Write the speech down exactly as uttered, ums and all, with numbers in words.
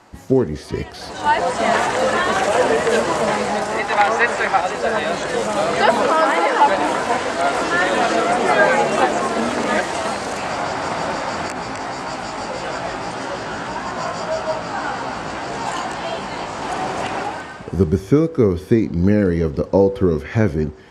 forty-six. The Basilica of Saint Mary of the Altar of Heaven